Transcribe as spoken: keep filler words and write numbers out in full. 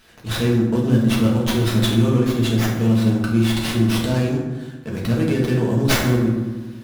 לחיים עוד מעט נשמע עוד שיר אחד שלא לא לפני שאספר לכם כביש תשעים ושתיים, למיטב ידיעתנו עמוס מאוד